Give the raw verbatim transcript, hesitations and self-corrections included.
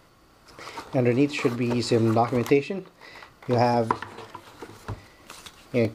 Underneath should be some documentation. You have a